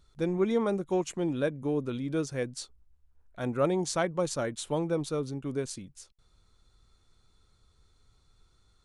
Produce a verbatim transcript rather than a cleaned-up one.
Then William and the coachman let go the leaders' heads, and running side by side swung themselves into their seats.